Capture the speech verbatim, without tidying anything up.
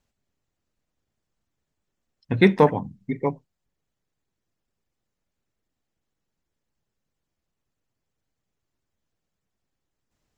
اكيد طبعا، اكيد طبعا.